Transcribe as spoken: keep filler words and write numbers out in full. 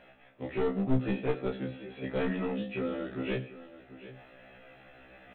Donc euh, beaucoup de tristesse parce que c'est quand même une envie que, que j'ai.